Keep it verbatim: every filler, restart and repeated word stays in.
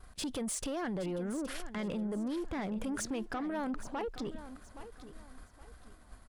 She can stay under your roof, and in the meantime things may come round quietly.